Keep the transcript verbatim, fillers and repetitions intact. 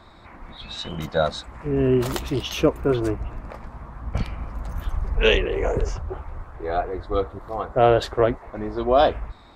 Just see what he does. Yeah, he's, he's shocked, doesn't he? There he goes. Yeah, he's working fine. Oh, that's great. And he's away.